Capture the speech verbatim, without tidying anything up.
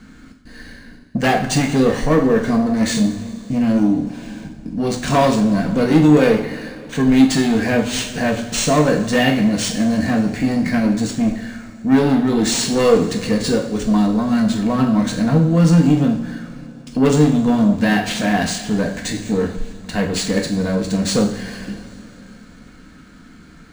that particular hardware combination, you know, was causing that. But either way, for me to have have saw that jaggedness and then have the pen kind of just be really, really slow to catch up with my lines or line marks, and I wasn't even wasn't even going that fast for that particular type of sketching that I was doing. So